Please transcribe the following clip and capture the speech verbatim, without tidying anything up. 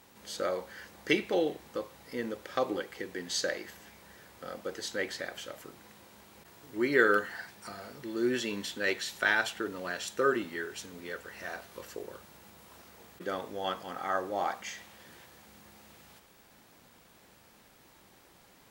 So people in the public have been safe, uh, but the snakes have suffered. We are uh, losing snakes faster in the last thirty years than we ever have before. We don't want on our watch